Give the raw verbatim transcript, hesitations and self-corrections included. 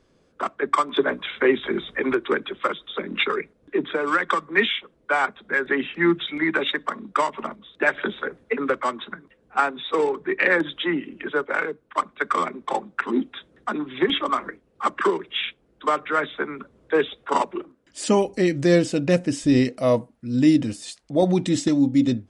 that the continent faces in the twenty-first century. It's a recognition that there's a huge leadership and governance deficit in the continent. And so the A S G is a very practical and concrete and visionary approach to addressing this problem. So if there's a deficit of leaders, what would you say would be the